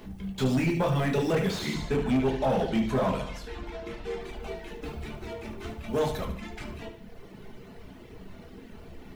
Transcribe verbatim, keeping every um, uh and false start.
to leave behind a legacy that we will all be proud of. Welcome